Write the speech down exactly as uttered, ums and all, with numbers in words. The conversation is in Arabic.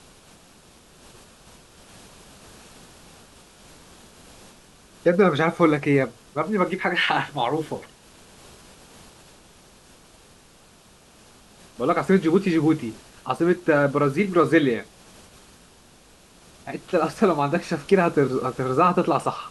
يا ابني انا مش عارف اقول لك ايه يا ابني يا ابني بجيب حاجه معروفه. بقول لك عاصمه جيبوتي جيبوتي، عاصمه آه، برازيل برازيليا. انت اصلا لو ما عندكش تفكير هتر- هترزعها تطلع صح.